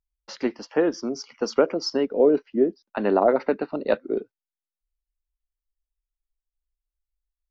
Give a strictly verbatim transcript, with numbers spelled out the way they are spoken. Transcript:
Östlich des Felsens liegt das Rattlesnake Oilfield, eine Lagerstätte von Erdöl.